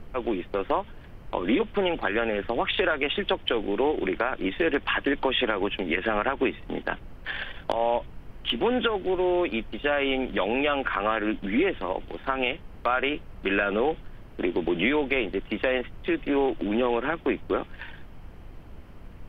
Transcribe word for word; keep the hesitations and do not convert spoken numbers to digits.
하고 있어서 어, 리오프닝 관련해서 확실하게 실적적으로 우리가 이 수혜를 받을 것이라고 좀 예상을 하고 있습니다. 어, 기본적으로 이 디자인 역량 강화를 위해서 뭐 상해, 파리, 밀라노 그리고 뭐 뉴욕에 이제 디자인 스튜디오 운영을 하고 있고요.